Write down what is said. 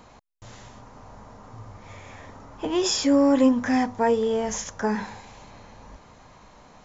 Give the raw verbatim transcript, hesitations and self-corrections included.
веселенькая поездка